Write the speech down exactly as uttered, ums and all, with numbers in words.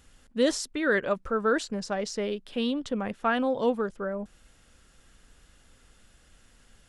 This spirit of perverseness, I say, came to my final overthrow.